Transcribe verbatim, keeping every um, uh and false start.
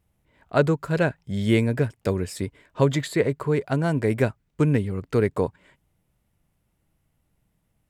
ꯑꯗꯣ ꯈꯔ ꯌꯦꯡꯉꯒ ꯇꯧꯔꯁꯤ ꯍꯧꯖꯤꯛꯁꯦ ꯑꯩꯈꯣꯏ ꯑꯉꯥꯡꯒꯩꯒ ꯄꯨꯟꯅ ꯌꯧꯔꯛꯇꯣꯔꯦꯀꯣ꯫